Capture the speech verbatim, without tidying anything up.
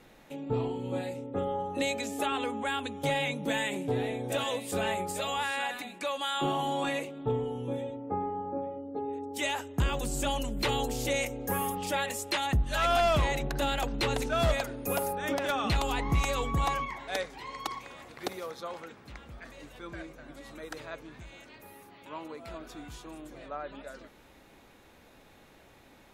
No way. Niggas all around me gang bang, dope slang, so I had to go my own way. Yeah, I was on the wrong shit, try to stunt like my daddy thought I was a crib. No idea what I'm. Hey, the video is over. You feel me? We just made it happen. Wrong Way coming to you soon. Live, you guys.